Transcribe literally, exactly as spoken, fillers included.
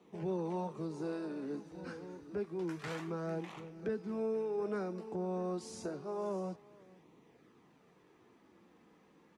بغضت بگو به من بدونم قصه ها